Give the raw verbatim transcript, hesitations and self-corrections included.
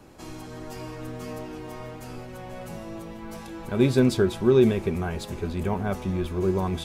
Now these inserts really make it nice because you don't have to use really long